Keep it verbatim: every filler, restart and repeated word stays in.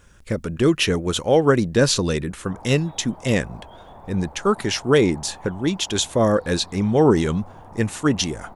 Cappadocia was already desolated from end to end, and the Turkish raids had reached as far as Amorium in Phrygia.